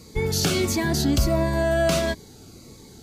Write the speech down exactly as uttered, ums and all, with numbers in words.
是驾驶者。